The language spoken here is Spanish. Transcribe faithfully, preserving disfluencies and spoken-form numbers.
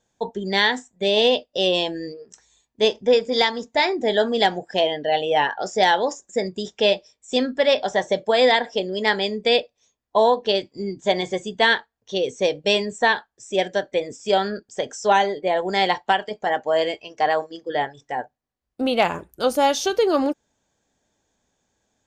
opinás de, eh, de, de, de la amistad entre el hombre y la mujer en realidad? O sea, ¿vos sentís que siempre, o sea, se puede dar genuinamente o que se necesita que se venza cierta tensión sexual de alguna de las partes para poder encarar un vínculo de amistad? Mira, o sea, yo tengo mucho